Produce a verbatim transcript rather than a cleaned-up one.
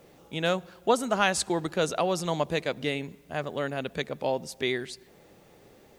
You know, wasn't the highest score because I wasn't on my pickup game. I haven't learned how to pick up all the spares.